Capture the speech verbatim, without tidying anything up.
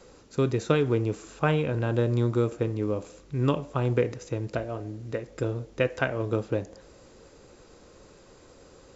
so that's why when you find another new girlfriend you will not find back the same type on that girl that type of girlfriend